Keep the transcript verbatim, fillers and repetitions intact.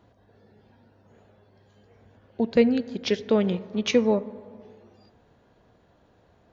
Утоните, Чертони, ничего.